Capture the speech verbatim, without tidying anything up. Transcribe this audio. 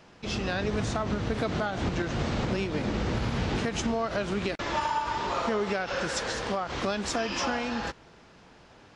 Not even stopping to pick up passengers leaving. Catch more as we get. Here we got the six o'clock Glenside train.